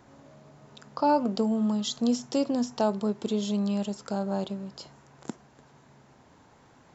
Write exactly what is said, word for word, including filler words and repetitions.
как думаешь не стыдно с тобой при жене разговаривать